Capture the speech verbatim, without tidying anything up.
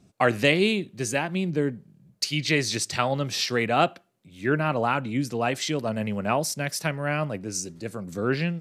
Are they, does that mean they're, T J's just telling them straight up, you're not allowed to use the life shield on anyone else next time around? Like, this is a different version